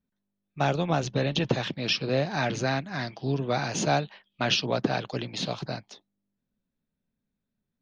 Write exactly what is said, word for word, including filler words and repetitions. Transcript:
مردم از برنج تخمیر شده، ارزن، انگور و عسل مشروبات الکلی می‌ساختند.